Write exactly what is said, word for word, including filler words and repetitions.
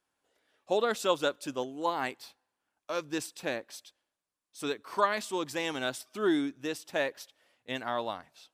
Hold ourselves up to the light of this text so that Christ will examine us through this text in our lives.